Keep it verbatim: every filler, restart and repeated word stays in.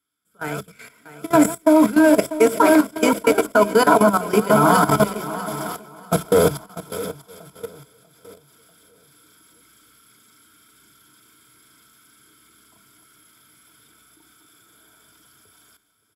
Like, it's so good. It's like, it's, it's so good I want to leave it on. Okay. Okay.